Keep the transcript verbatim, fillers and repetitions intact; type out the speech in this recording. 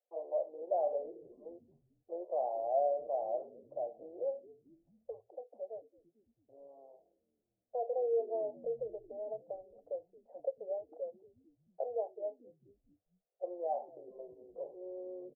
một ngọn núi nào đấy mới mới thả thả thả khí ấy. Ừ, chắc thế rồi. Ừ. Ngoài cái này, ngoài cái thể dục ra là còn kiểu sở thích gì không? Kiểu âm nhạc gì không? Âm nhạc thì mình cũng